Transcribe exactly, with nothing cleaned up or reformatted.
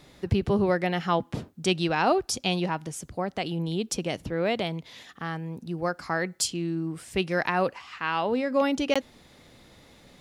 the people who are going to help dig you out, and you have the support that you need to get through it. And um, you work hard to figure out how you're going to get